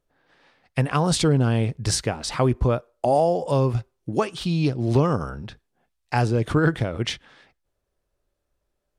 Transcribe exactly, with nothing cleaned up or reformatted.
And Alistair and I discuss how he put all of what he learned as a career coach